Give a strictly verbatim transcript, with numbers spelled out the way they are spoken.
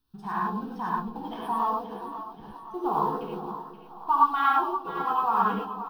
Chả cũng chả cũng tại sao chứ chứ giỏi kiểu hoang mang lắm, kiểu qua qua đấy.